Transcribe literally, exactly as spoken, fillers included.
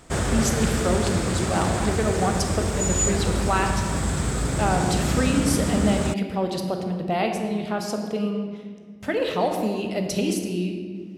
easily frozen as well. You're going to want to put them in the freezer flat um, to freeze, and then you can probably just put them into bags, and then you have something pretty healthy and tasty